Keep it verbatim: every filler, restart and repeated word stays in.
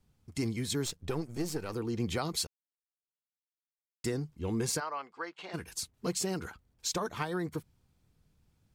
LinkedIn users don't visit other leading job sites. LinkedIn, you'll miss out on great candidates like Sandra. Start hiring for